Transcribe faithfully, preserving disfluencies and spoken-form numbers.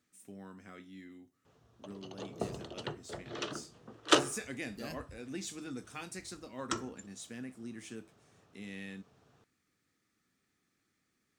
form how you relate to other Hispanics. Again, yeah. the art, at least within the context of the article, and Hispanic leadership in